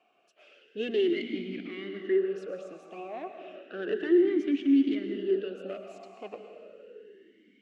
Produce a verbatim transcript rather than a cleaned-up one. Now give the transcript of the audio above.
You name it, you get all the free resources there. Um, and find me on social media. The handle is next pivot.